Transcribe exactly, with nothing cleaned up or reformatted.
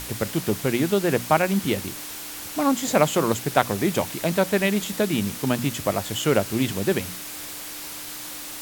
e per tutto il periodo delle Paralimpiadi. Ma non ci sarà solo lo spettacolo dei giochi a intrattenere i cittadini, come anticipa l'assessore a turismo ed eventi.